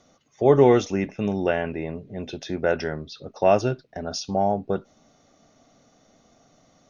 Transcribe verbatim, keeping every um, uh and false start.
Four doors lead from the landing into two bedrooms, a closet, and a small but